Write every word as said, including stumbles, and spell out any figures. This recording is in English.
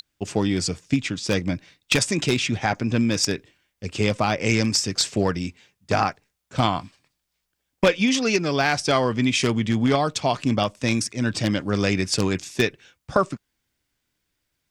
for you as a featured segment, just in case you happen to miss it at K F I A M six forty dot com. But usually in the last hour of any show we do, we are talking about things entertainment related, so it fit perfectly.